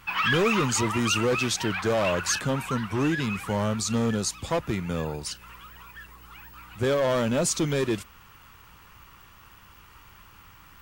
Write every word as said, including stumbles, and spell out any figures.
Millions of these registered dogs come from breeding farms known as puppy mills. There are an estimated